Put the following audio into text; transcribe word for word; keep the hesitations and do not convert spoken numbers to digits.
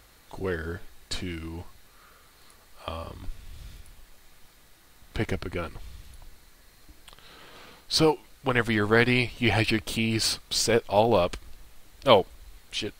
where to um, pick up a gun. So whenever you're ready, you have your keys set all up. Oh, shit.